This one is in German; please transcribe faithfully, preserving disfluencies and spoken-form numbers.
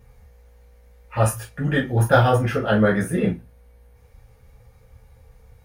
Hast du den Osterhasen schon einmal gesehen?